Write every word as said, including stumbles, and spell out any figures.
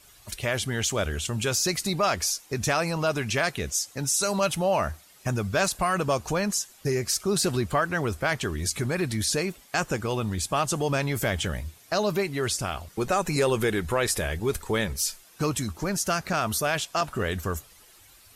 Cashmere sweaters from just sixty bucks, Italian leather jackets, and so much more. And the best part about Quince, they exclusively partner with factories committed to safe, ethical, and responsible manufacturing. Elevate your style without the elevated price tag with Quince. Go to quince.com slash upgrade for